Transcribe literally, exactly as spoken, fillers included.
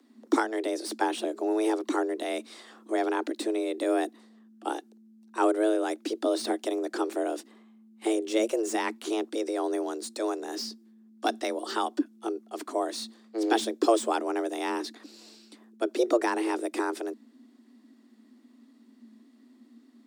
partner days especially, like when we have a partner day, we have an opportunity to do it. But I would really like people to start getting the comfort of, hey, Jake and Zach can't be the only ones doing this, but they will help, um, of course, mm-hmm. especially post-W O D whenever they ask. But people got to have the confidence.